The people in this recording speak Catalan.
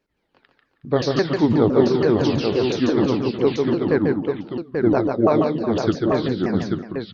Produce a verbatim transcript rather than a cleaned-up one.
Va ser fundador de l'Associació de Doctors del Perú, de la qual va ser president.